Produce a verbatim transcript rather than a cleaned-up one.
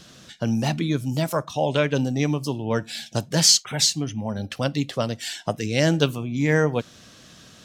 And maybe you've never called out in the name of the Lord, that this Christmas morning, twenty twenty, at the end of a year,